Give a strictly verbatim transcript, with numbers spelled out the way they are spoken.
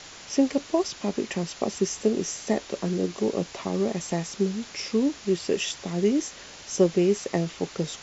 Singapore's public transport system is set to undergo a thorough assessment through research studies surveys and focus